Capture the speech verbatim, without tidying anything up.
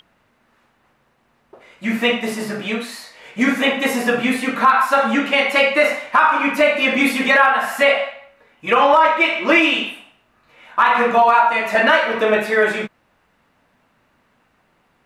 You think this is abuse? You think this is abuse, you cocksucker? You can't take this? How can you take the abuse you get on a sit? You don't like it? Leave! I could go out there tonight with the materials you